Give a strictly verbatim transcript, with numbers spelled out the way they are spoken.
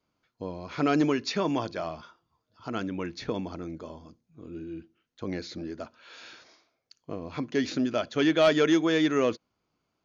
어, 하나님을 체험하자, 하나님을 체험하는 것을 정했습니다. 어, 함께 읽습니다. 저희가 여리고에 이르러